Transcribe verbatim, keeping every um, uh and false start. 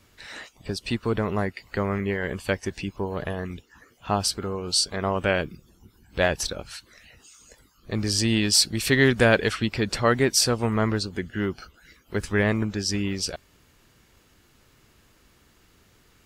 because people don't like going near infected people and hospitals and all that bad stuff. And disease, we figured that if we could target several members of the group with random disease